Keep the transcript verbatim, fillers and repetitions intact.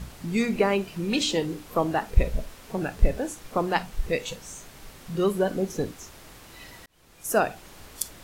You gain commission from that purpose, from that purpose, from that purchase. Does that make sense? So,